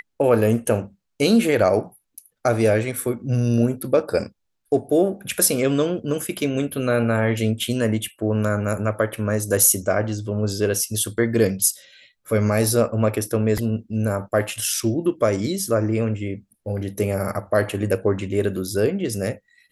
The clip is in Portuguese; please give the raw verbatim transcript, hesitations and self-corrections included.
Olha, então, em geral, a viagem foi muito bacana. O povo, tipo assim, eu não, não fiquei muito na, na Argentina ali, tipo, na, na, na parte mais das cidades, vamos dizer assim, super grandes. Foi mais a- uma questão mesmo na parte do sul do país, ali onde, onde tem a, a parte ali da Cordilheira dos Andes, né?